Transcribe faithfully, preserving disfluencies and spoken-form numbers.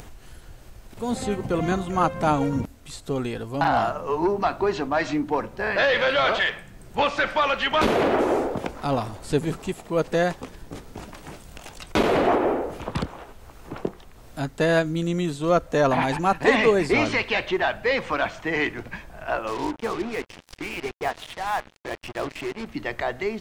Consigo pelo menos matar um pistoleiro, vamos ah, lá. Uma coisa mais importante... Ei, velhote! Você fala demais! Ah lá, você viu que ficou até... Até minimizou a tela, mas matei dois, olha. Isso é que atira bem, forasteiro. O que eu ia dizer é que a chave para tirar o xerife da cadeia